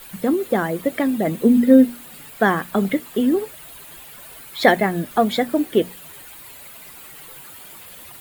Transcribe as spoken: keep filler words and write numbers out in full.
chống chọi với căn bệnh ung thư và ông rất yếu, sợ rằng ông sẽ không kịp